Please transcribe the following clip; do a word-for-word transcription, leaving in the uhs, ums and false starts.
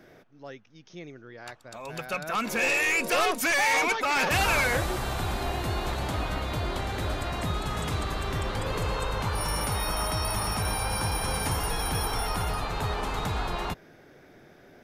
like you can't even react that. Oh, bad. Lift up Dante! Dante oh, with the God. header!